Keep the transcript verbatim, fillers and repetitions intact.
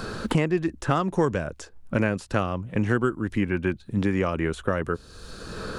Candidate Tom Corbett, announced Tom, and Herbert repeated it into the audio scriber.